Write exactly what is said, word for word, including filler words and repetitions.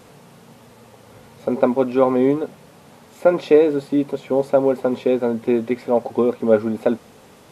Santa Poggio en met une. Sanchez aussi, attention, Samuel Sanchez, un d'excellents coureurs qui m'a joué des salles